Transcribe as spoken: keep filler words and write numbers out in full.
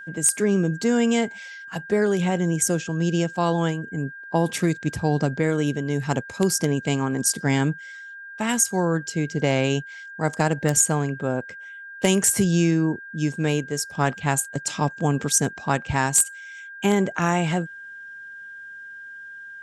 this dream of doing it. I barely had any social media following, and all truth be told, I barely even knew how to post anything on Instagram. Fast forward to today, where I've got a best-selling book. Thanks to you, you've made this podcast a top one percent podcast. And I have